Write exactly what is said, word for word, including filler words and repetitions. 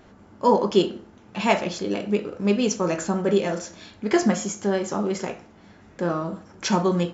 oh okay have actually like may~ maybe it's for like somebody else because my sister is always like the troublemaker